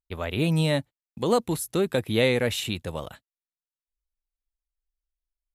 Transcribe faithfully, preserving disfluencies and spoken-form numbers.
и варенье, была пустой, как я и рассчитывала.